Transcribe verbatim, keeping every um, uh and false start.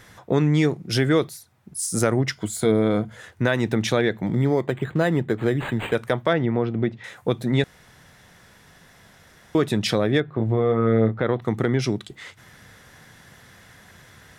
Он не живет за ручку с нанятым человеком. У него таких нанятых, в зависимости от компании, может быть от нескольких сотен человек в коротком промежутке.